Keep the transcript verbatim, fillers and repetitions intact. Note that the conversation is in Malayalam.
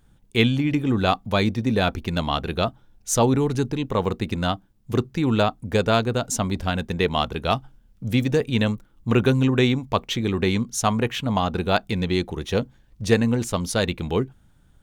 എൽഇഡികളുള്ള വൈദ്യുതി ലാഭിക്കുന്ന മാതൃക, സൗരോർജ്ജത്തിൽ പ്രവർത്തിക്കുന്ന വൃത്തിയുള്ള ഗതാഗത സംവിധാനത്തിന്റെ മാതൃക, വിവിധ ഇനം മൃഗങ്ങളുടെയും പക്ഷികളുടെയും സംരക്ഷണ മാതൃക എന്നിവയെക്കുറിച്ച് ജനങ്ങൾ സംസാരിക്കുമ്പോൾ